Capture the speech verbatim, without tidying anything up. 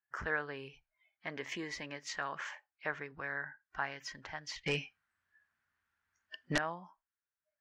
clearly and diffusing itself everywhere by its intensity. No,